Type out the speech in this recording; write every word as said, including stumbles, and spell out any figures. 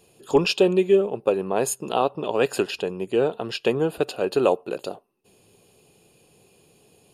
Grundständige und bei den meisten Arten auch wechselständige, am Stängel verteilte Laubblätter.